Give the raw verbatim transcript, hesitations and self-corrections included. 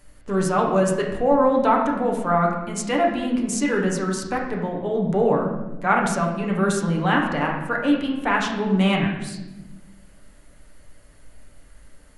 The result was that poor old Doctor Bullfrog, instead of being considered as a respectable old bore, got himself universally laughed at for aping fashionable manners.